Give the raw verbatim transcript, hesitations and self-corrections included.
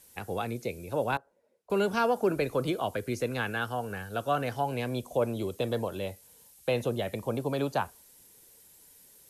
นะผมว่าอันนี้เจ๋งดีเขาบอกว่าคุณนึกภาพว่าคุณเป็นคนที่ออกไปพรีเซนต์งานหน้าห้องนะแล้วก็ในห้องนี้มีคนอยู่เต็มไปหมดเลยเป็นส่วนใหญ่เป็นคนที่คุณไม่รู้จัก